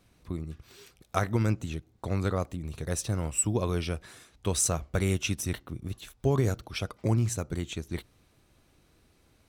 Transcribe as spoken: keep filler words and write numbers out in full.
vplyvní. Argumenty, že konzervatívnych kresťanov sú, ale že to sa prieči cirkvi. Veď v poriadku, však oni sa priečia cirkvi.